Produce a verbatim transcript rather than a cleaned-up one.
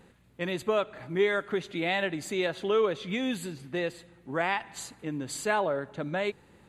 In his book, Mere Christianity, C S Lewis uses this rats in the cellar to make